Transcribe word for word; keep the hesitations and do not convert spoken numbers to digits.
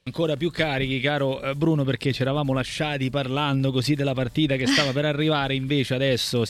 Ancora più carichi, caro Bruno, perché ci eravamo lasciati parlando così della partita che stava per arrivare, invece adesso